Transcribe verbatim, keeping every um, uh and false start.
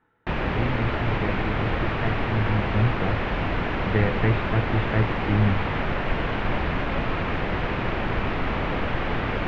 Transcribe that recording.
der Rechtsstaatlichkeit dienen.